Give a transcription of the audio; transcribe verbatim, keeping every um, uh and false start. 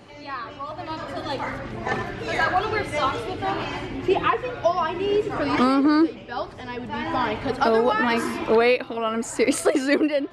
Yeah, roll them up to like, because I want to wear socks with them. See, I think all I need for these mm-hmm. is a belt and I would be fine. Because otherwise... Oh my, wait, hold on, I'm seriously zoomed in.